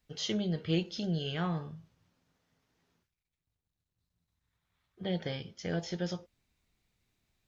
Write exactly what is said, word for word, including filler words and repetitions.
취미는 베이킹이에요. 네네. 제가 집에서